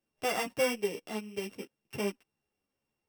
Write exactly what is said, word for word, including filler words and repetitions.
But after they end, they said,